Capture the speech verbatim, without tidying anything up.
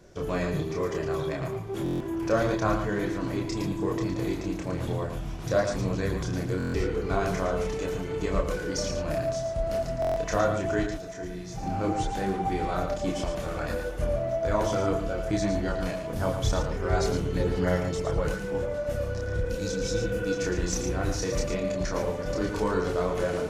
of lands in Georgia and Alabama. During the time period from eighteen fourteen to eighteen twenty-four, Jackson was able to negotiate with nine tribes to get them to give up their eastern lands. The tribes agreed to the treaties in hopes that they would be allowed to keep some of their land. They also hoped that appeasing the government would help stop the harassment of Native Americans by white people. Using these treaties, the United States gained control over three quarters of Alabama